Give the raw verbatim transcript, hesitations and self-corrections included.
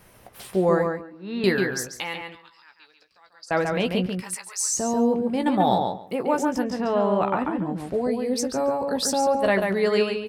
for years and I was making because it was so minimal. It wasn't until, I don't know, four years ago or so that I really